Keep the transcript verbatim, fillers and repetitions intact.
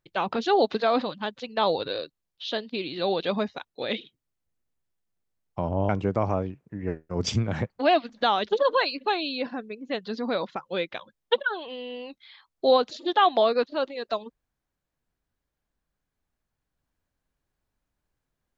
道，可是我不知道为什么它进到我的身体里之后，我就会反胃。哦，感觉到它流进来。我也不知道，就是会会很明显，就是会有反胃感。就像嗯，我吃到某一个特定的东西。